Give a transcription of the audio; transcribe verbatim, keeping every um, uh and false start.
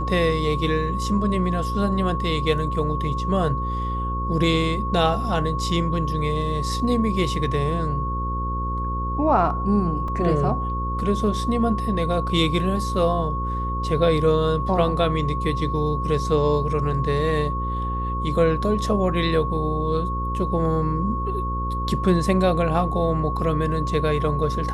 얘기를 신부님이나 수사님한테 얘기하는 경우도 있지만 우리 나 아는 지인분 중에 스님이 계시거든. 우와, 음, 그래서? 어, 그래서 스님한테 내가 그 얘기를 했어. 제가 이런 불안감이 어, 느껴지고 그래서 그러는데 이걸 떨쳐버리려고 조금 깊은 생각을 하고 뭐 그러면은 제가 이런 것을